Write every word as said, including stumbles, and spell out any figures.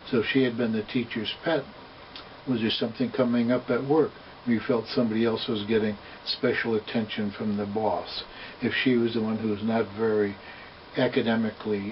So she had been the teacher's pet. Was there something coming up at work where you felt somebody else was getting special attention from the boss? If she was the one who was not very academically